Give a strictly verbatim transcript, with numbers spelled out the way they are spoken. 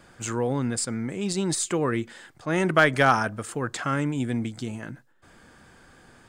role in this amazing story planned by God before time even began.